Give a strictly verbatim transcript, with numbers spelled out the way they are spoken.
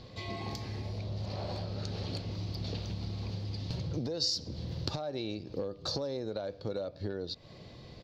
This putty or clay that I put up here is